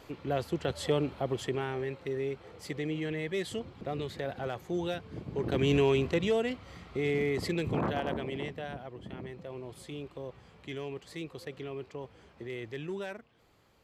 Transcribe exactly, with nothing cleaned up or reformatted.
La sustracción aproximadamente de siete millones de pesos, dándose a la fuga por caminos interiores, eh, siendo encontrada la camioneta aproximadamente a unos cinco kilómetros, cinco o seis kilómetros de, del lugar.